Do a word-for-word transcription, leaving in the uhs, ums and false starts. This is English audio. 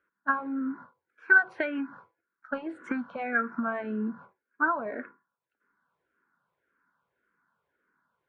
Um, he would say, please take care of my flower.